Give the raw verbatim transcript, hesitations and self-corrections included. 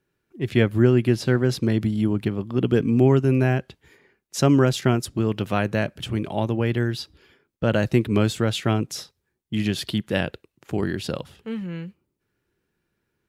If you have really good service, maybe you will give a little bit more than that. Some restaurants will divide that between all the waiters, but I think most restaurants, you just keep that for yourself. Mm-hmm.